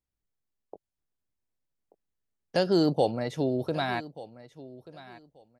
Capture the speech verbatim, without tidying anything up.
ก็คือผมในชูขึ้นมาก็คือผมในชูขึ้นมา